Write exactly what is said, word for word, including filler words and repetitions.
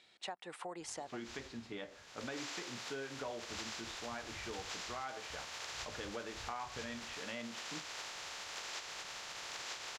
Chapter forty-seven. Through fittings here of maybe fitting certain golfers into slightly shorter driver shaft. Okay, whether it's half an inch, an inch.